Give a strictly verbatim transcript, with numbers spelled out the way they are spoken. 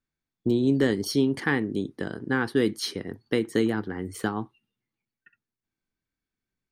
你忍心看你的纳税钱被这样燃烧